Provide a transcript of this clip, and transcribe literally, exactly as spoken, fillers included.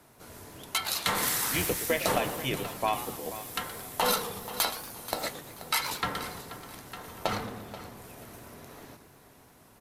Use a fresh light here if possible.